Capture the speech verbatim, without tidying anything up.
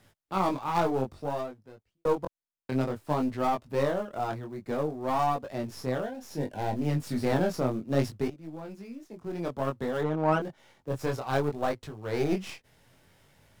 Um, I will plug the P O Box. Another fun drop there. Uh, here we go. Rob and Sarah, uh, me and Susanna, some nice baby onesies, including a barbarian one that says, "I would like to rage."